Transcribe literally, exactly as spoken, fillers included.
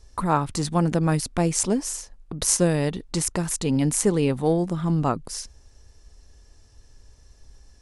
Craft is one of the most baseless, absurd, disgusting and silly of all the humbugs.